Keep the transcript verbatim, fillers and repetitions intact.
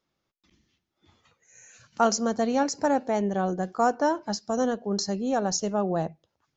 Els materials per aprendre el Dakota es poden aconseguir a la seva web.